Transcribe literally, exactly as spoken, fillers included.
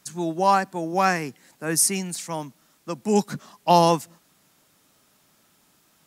will wipe away those sins from the book of